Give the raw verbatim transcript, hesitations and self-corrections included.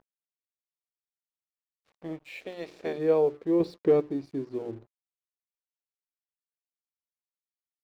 включи сериал пес пятый сезон